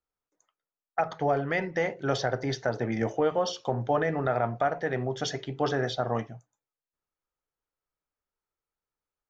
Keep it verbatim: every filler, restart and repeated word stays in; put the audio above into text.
Actualmente, los artistas de videojuegos componen una gran parte de muchos equipos de desarrollo.